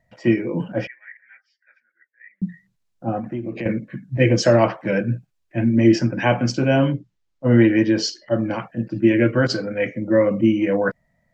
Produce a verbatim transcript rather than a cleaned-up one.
too. I feel like, and that's that's another thing. Um, people can they can start off good, and maybe something happens to them, or maybe they just are not meant to be a good person, and they can grow and be a worse